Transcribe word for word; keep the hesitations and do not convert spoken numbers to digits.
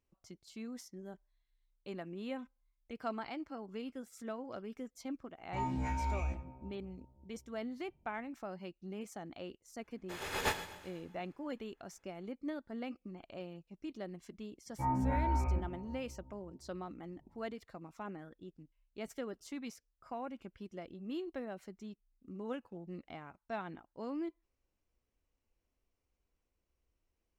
til tyve sider eller mere. Det kommer an på, hvilket flow og hvilket tempo der er i din historie. Men hvis du er lidt bange for at hægte læseren af, så kan det øh, være en god idé at skære lidt ned på længden af kapitlerne, fordi så føles det, når man læser bogen, som om man hurtigt kommer fremad i den. Jeg skriver typisk korte kapitler i mine bøger, fordi målgruppen er børn og unge.